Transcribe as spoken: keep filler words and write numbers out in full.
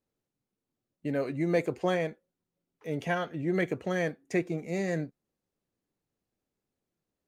You know, you make a plan and count you make a plan taking in